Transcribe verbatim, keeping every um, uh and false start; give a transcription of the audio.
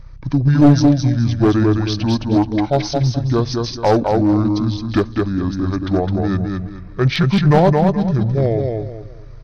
But the wheels of Edie's wedding were still at work, tossing the guests outwards as deftly as they had drawn them in, and she could not look at him long.